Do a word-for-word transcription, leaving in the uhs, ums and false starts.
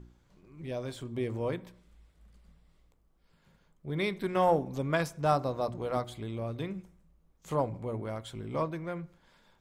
Yeah, this will be a void. We need to know the mesh data that we're actually loading, from where we're actually loading them.